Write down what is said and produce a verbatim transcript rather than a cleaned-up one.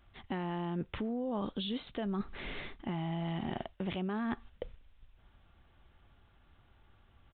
euh, pour justement euh, vraiment